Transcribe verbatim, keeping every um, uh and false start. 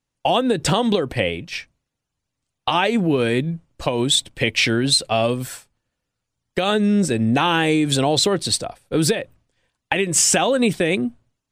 on the Tumblr page, I would post pictures of guns and knives and all sorts of stuff. That was it. I didn't sell anything.